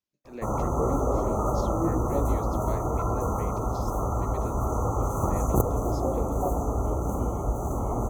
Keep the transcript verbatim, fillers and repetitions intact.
Electrical fields were produced by Midland Metals Limited of Littleton Spa.